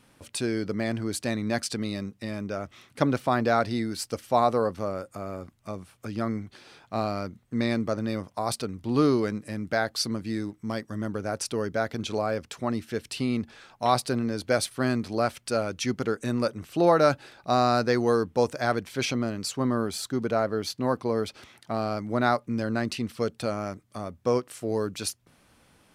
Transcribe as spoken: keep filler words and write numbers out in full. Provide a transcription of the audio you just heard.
to the man who was standing next to me, and and uh, come to find out he was the father of a uh, of a young uh, man by the name of Austin Blue, and and back, some of you might remember that story. Back in July of twenty fifteen, Austin and his best friend left uh, Jupiter Inlet in Florida. Uh, they were both avid fishermen and swimmers, scuba divers, snorkelers. Uh, went out in their nineteen foot uh, uh, boat for just